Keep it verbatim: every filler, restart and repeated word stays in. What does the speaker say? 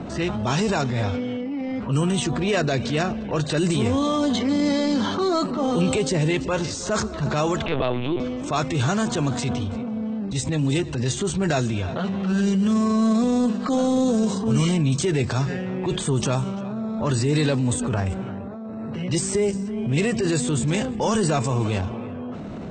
से बाहर आ गया। उन्होंने शुक्रिया अदा किया और चल दिए। उनके चेहरे पर सख्त थकावट के बावजूद फातिहाना चमक सी थी, जिसने मुझे तजस्सुस में डाल दिया। उन्होंने नीचे देखा, कुछ सोचा और ज़ेरे लब मुस्कुराए, जिससे मेरे तजस्सुस में और इजाफा हो गया।